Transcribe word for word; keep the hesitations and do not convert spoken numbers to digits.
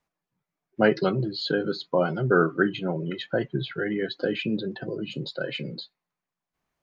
Maitland is serviced by a number of regional newspapers, radio stations and television stations.